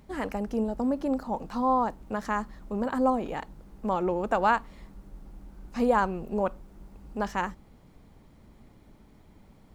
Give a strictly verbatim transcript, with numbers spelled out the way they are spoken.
อาหารการกินเราต้องไม่กินของทอดนะคะมันอร่อยอะหมอรู้แต่ว่าพยายามงดนะคะ